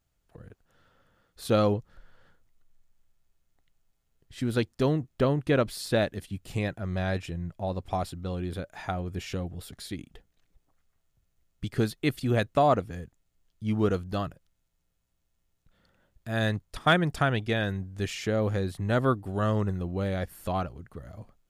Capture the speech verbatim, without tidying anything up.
for it. So she was like, don't don't get upset if you can't imagine all the possibilities of how the show will succeed. Because if you had thought of it, you would have done it. And time and time again, the show has never grown in the way I thought it would grow.